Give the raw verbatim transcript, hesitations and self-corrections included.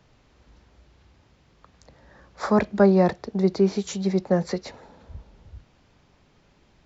форт боярд две тысячи девятнадцать